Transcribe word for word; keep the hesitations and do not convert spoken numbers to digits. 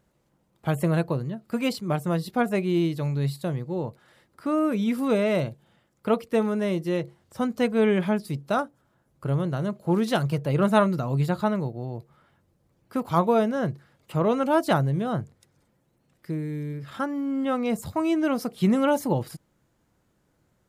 발생을 했거든요. 그게 말씀하신 십팔 세기 정도의 시점이고 그 이후에 그렇기 때문에 이제 선택을 할 수 있다? 그러면 나는 고르지 않겠다. 이런 사람도 나오기 시작하는 거고 그 과거에는 결혼을 하지 않으면 그 한 명의 성인으로서 기능을 할 수가 없어.